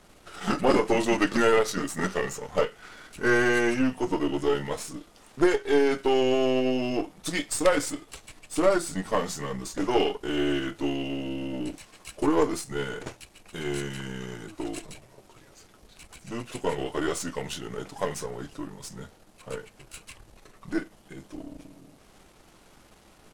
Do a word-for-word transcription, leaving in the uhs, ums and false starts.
まだ登場できないらしいですね、カメさん。はい。えー、いうことでございます。で、えーと、次、スライス。スライスに関してなんですけど、えーと、これはですね、えーと、ループとかが分かりやすいかもしれないと、カメさんは言っておりますね。はい。で、えーと、